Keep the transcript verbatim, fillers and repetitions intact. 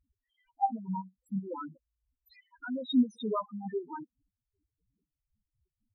And now, to beyond. Our mission is to welcome everyone